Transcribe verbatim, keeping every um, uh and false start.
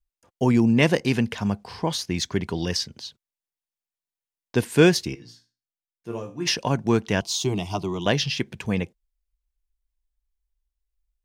or you'll never even come across these critical lessons. The first is that I wish I'd worked out sooner how the relationship between a